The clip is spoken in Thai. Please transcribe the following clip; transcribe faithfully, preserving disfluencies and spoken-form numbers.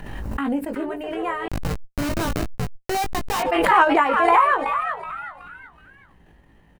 อ่านหนังสือพิมพ์วันนี้หรือยังเป็นข่าวใหญ่ไปแล้ว